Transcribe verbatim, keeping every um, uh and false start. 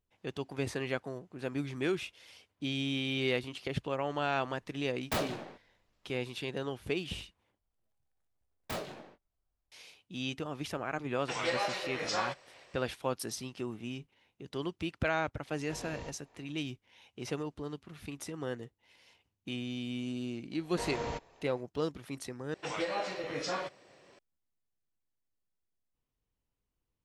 Eu tô conversando já com, com os amigos meus e a gente quer explorar uma, uma trilha aí que, que a gente ainda não fez. E tem uma vista maravilhosa quando você chega lá, pelas fotos assim que eu vi. Eu tô no pique pra, pra fazer essa, essa trilha aí. Esse é o meu plano pro fim de semana. E, e você, tem algum plano pro fim de semana?